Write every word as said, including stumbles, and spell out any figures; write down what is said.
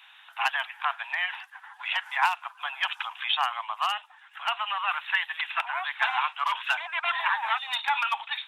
على رقاب الناس ويحب يعاقب من يفطر في شهر رمضان، بغض النظر السيد اللي فطر اللي كان عنده رخصه. خليني نكمل ما قلتش